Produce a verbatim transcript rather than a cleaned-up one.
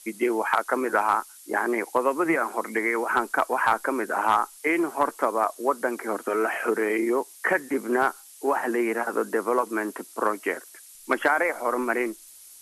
idee waxa kamid aha yani qodobadii aan hordhigay waxaan ka waxa kamid aha in hortaba wadankii horta la xoreeyo kadibna wax la yiraahdo development project mashaariic horumarin